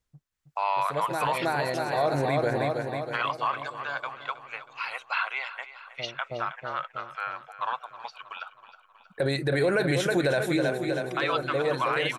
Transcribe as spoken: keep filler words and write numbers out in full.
اه بس انا بسمع لسه بسمع بسمع يعني اسعار اسعار مريبه هناك. مريبه هي الاسعار جامده قوي قوي، لان الحياه البحريه هناك مفيش امتع منها في مقارنه بالمصر كلها. ده بي- ده بيقول لك بيشوفوا دلافين، ايوه اللي هو الدلافين اللي هي معايم